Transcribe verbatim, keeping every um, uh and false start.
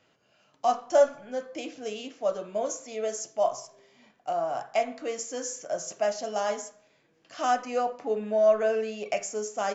Alternatively, for the most serious sports, uh, Enquist's uh, specialized cardiopulmonary exercise